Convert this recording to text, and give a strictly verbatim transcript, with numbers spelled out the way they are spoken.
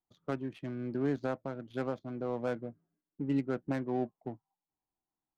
Rozchodził się mdły zapach drzewa sandałowego i wilgotnego łupku.